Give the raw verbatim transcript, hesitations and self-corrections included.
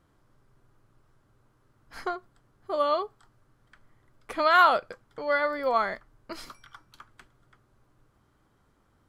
Hello? Come out, wherever you are.